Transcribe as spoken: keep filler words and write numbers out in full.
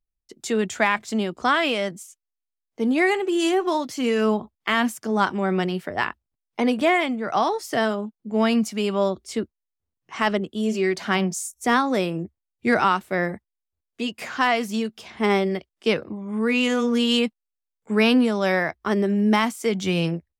to attract new clients, then you're going to be able to ask a lot more money for that. And again, you're also going to be able to have an easier time selling your offer because you can get really granular on the messaging